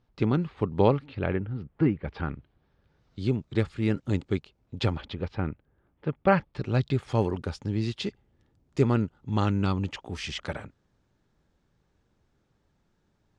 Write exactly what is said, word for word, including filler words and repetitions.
تِمن فُٹ بال کھِلاڑٮ۪ن ہٕنز دٕے گژھان یِم ریفرین ٲندۍ پٔکۍ جمع چھِ گژھان تہٕ پرٛٮ۪تھ لٹہِ فاؤل گژھنہٕ وِزِ چھِ تِمن مانناونٕچ کوٗشِش کران۔